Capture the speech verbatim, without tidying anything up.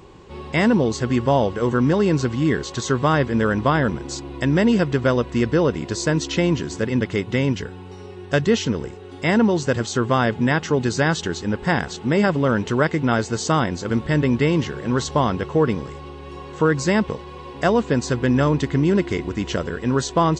Animals have evolved over millions of years to survive in their environments, and many have developed the ability to sense changes that indicate danger. Additionally, animals that have survived natural disasters in the past may have learned to recognize the signs of impending danger and respond accordingly. For example, elephants have been known to communicate with each other in response